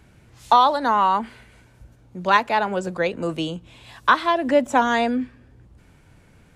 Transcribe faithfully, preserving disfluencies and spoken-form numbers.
all in all, Black Adam was a great movie. I had a good time.